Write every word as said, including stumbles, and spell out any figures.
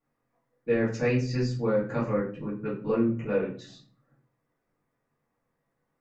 Their faces were covered with the blue clothes.